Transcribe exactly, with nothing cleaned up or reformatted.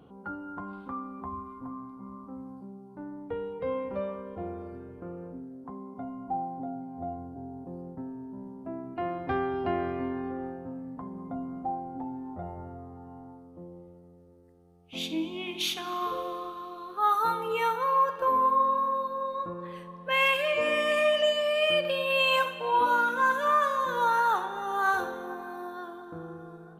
世上有多美丽的花，